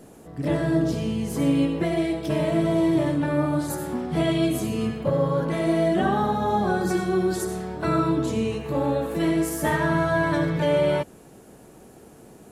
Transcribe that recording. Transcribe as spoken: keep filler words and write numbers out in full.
Grandes e pequenos, reis e poderosos, hão de confessar.